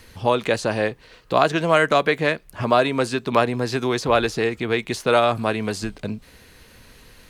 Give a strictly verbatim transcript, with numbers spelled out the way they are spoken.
Hall کیسا ہے. تو آج کا جو ہمارا ٹاپک ہے ہماری مسجد تمہاری مسجد، وہ اس حوالے سے ہے کہ بھائی کس طرح ہماری مسجد